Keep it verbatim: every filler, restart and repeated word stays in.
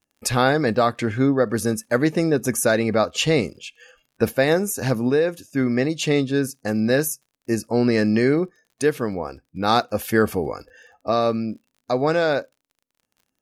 time, and Doctor Who represents everything that's exciting about change. The fans have lived through many changes, and this is only a new, different one, not a fearful one. Um, I want to